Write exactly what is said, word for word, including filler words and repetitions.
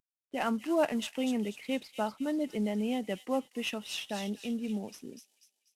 Der am Bur entspringende Krebsbach mündet in der Nähe der Burg Bischofstein in die Mosel.